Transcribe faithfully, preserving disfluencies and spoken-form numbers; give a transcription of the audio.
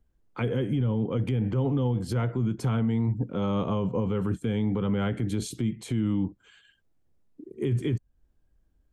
I, I, you know, again, don't know exactly the timing uh, of of everything, but I mean, I can just speak to it. It's